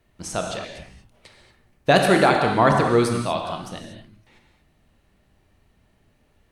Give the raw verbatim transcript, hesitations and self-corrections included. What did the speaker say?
the subject. That's where Doctor Martha Rosenthal comes in.